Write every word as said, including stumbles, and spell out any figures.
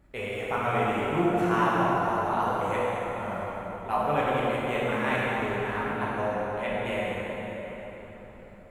เอ๋ฟังกันเลยดีลูกค้าบอกเราว่าเอาเอสเราก็เลยไปหยิบเอสเย็นมาให้ดื่มน้ำอัดลมเอสเย็น